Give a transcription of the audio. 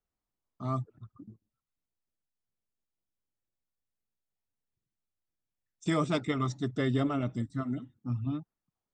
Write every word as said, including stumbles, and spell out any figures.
Ah, sí, o sea que los que te llaman la atención, ¿no? Ujú.